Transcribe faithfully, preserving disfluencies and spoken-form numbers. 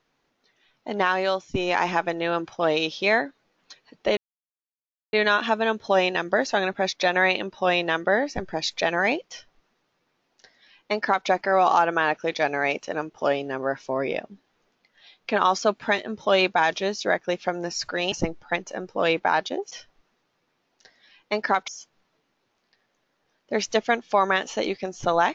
And now you'll see I have a new employee here. They do not have an employee number, so I'm going to press Generate Employee Numbers and press Generate. And CropChecker will automatically generate an employee number for you. You can also print employee badges directly from the screen using Print Employee Badges. And Crop There's different formats that you can select.